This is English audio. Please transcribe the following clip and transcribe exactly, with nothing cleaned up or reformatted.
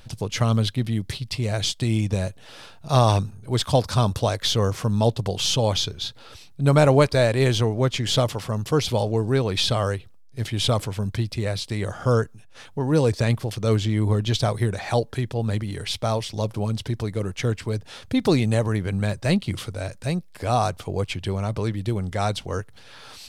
Multiple traumas give you P T S D that um, was called complex or from multiple sources. No matter what that is or what you suffer from, first of all, we're really sorry if you suffer from P T S D or hurt. We're really thankful for those of you who are just out here to help people, maybe your spouse, loved ones, people you go to church with, people you never even met. Thank you for that. Thank God for what you're doing. I believe you're doing God's work.